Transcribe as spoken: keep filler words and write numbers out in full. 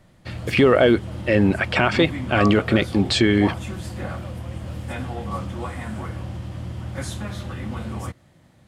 If you're out in a cafe and you're connecting to